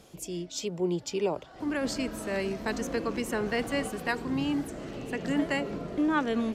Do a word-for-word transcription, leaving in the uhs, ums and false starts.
și bunicilor. Cum reușiți să-i faceți pe copii să învețe, să stea cu minți, să cânte? Nu avem un